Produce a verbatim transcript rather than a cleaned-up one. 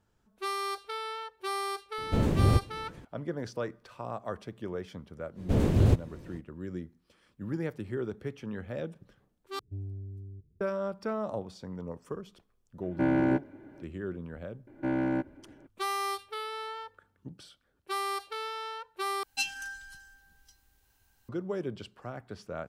I'm giving a slight ta articulation to that number three to really, you really have to hear the pitch in your head. Da, da. I'll sing the note first. Golden to hear it in your head. Oops. A good way to just practice that